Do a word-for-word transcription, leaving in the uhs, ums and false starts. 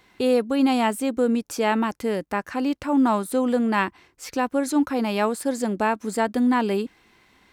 ए बैनाया जेबो मिथिया माथो दाखालि थावनाव जौ लोंना सिख्लाफोर जंखायनायाव सोरजोंबा बुजादों नालै.